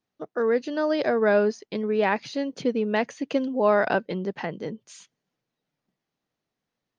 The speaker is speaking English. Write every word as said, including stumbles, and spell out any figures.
Originally arose in reaction to the Mexican War of Independence.